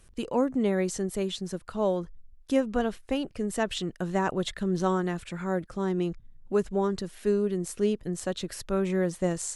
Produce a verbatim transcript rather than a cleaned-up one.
the ordinary sensations of cold give but a faint conception of that which comes on after hard climbing, with want of food and sleep and such exposure as this.